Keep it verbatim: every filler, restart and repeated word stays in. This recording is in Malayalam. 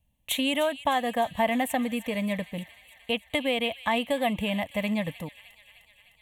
ക്ഷീരോത്പാദക ഭരണസമിതി തിരഞ്ഞെടുപ്പിൽ എട്ട് പേരെ ഐകകണ്ഠ്യേന തിരഞ്ഞെടുത്തു.